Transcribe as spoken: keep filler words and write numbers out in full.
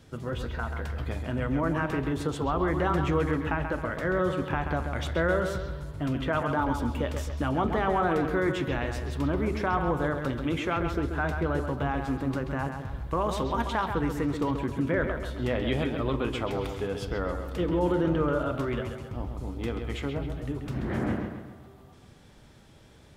The Versacopter. Okay. And they were more than happy to do so. So while we were down in Georgia, we packed up our arrows, we packed up our sparrows, and we traveled down with some kits. Now, one thing I want to encourage you guys is whenever you travel with airplanes, make sure obviously you pack your lipo bags and things like that, but also watch out for these things going through conveyor belts. Yeah, you had a little bit of trouble with the Sparrow. It rolled it into a, a burrito. Oh, cool. Do you have a picture of that? I do.